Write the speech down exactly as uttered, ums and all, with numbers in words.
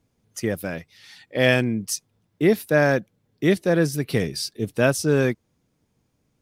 T F A. And if that if that is the case, if that's a